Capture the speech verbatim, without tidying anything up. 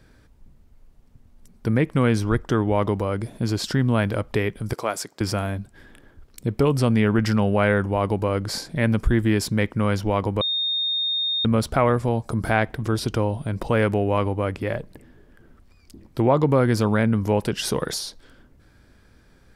The Make Noise Richter Wogglebug is a streamlined update of the classic design. It builds on the original wired Wogglebugs and the previous Make Noise Wogglebug, the most powerful, compact, versatile, and playable Wogglebug yet. The Wogglebug is a random voltage source.